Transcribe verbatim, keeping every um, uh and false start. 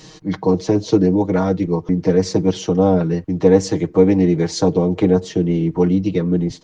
il consenso democratico, l'interesse personale, l'interesse che poi viene riversato anche in azioni politiche e amministrative